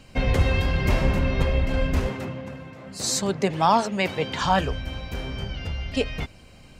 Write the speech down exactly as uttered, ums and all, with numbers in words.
सो दिमाग में बिठा लो कि